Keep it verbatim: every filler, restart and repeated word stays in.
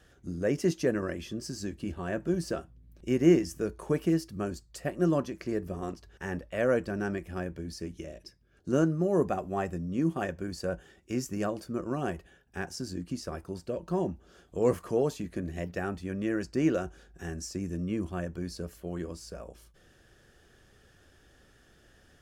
latest generation Suzuki Hayabusa. It is the quickest, most technologically advanced and aerodynamic Hayabusa yet. Learn more about why the new Hayabusa is the ultimate ride at suzuki cycles dot com. Or of course you can head down to your nearest dealer and see the new Hayabusa for yourself.